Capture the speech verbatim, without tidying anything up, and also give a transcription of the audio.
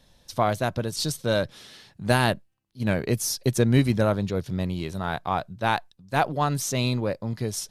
as far as that, but it's just the that you know it's it's a movie that I've enjoyed for many years, and I, I that that one scene where Uncas